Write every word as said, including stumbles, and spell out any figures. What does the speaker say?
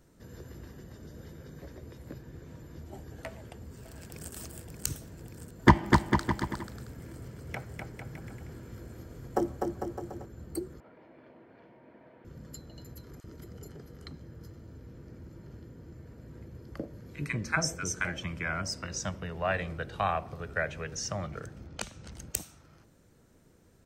You can test this hydrogen gas by simply lighting the top of the graduated cylinder.